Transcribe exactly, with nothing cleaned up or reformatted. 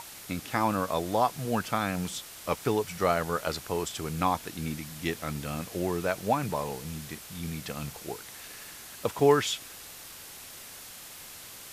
encounter a lot more times a Phillips driver as opposed to a knot that you need to get undone, or that wine bottle you need to, you need to uncork. Of course,